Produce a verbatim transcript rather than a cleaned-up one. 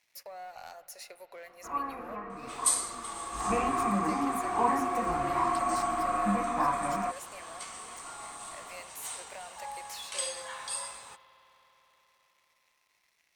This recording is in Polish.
a co się w ogóle nie zmieniło. Takie ceny decydowane kiedyś, które już teraz nie ma. Więc wybrałam takie trzy